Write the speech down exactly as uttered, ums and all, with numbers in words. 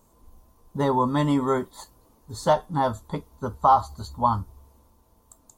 There were many routes. The sat-nav picked the fastest one.